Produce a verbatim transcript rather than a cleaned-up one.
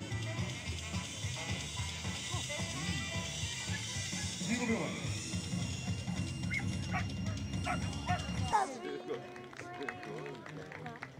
じゅうごびょうまえ。Good, good. Good, good.